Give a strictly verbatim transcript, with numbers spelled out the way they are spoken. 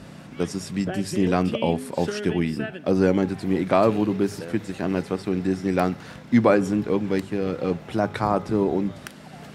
Das ist wie Disneyland auf, auf Steroiden. Also er meinte zu mir, egal wo du bist, es fühlt sich an, als was du in Disneyland. Überall sind irgendwelche äh, Plakate und